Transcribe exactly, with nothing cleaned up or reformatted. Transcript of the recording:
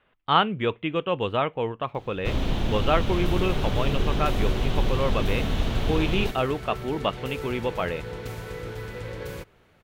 আন ব্যক্তিগত বজাৰ কৰোঁতাসকলে বজাৰ কৰিবলৈ সময় নথকা ব্যক্তিসকলৰ বাবে শৈলী আৰু কাপোৰ বাছনি কৰিব পাৰে।